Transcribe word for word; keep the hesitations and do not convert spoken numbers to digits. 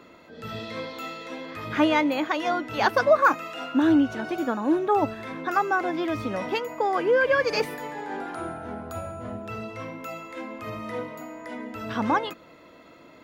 早寝早起き朝ごはん、毎日の適度な運動、花丸印の健康有料児です。たまに